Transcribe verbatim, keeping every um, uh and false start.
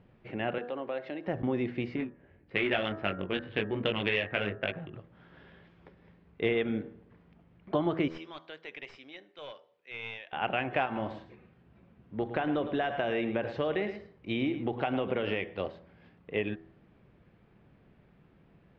generar retorno para el accionista, es muy difícil seguir avanzando. Por eso ese punto no quería dejar de destacarlo. Eh, ¿Cómo es que hicimos todo este crecimiento? Eh, arrancamos buscando plata de inversores y buscando proyectos. El